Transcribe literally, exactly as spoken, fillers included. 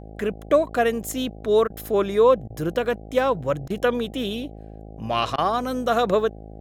Cryptocurrency पोर्ट्फोलियो द्रुतगत्या वर्धितम् इति महानन्दः भवति।